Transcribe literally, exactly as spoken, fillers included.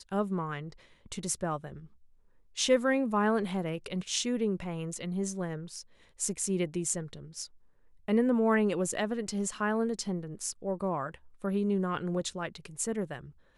of mind to dispel them. Shivering, violent headache, and shooting pains in his limbs succeeded these symptoms, and in the morning it was evident to his Highland attendants or guard, for he knew not in which light to consider them,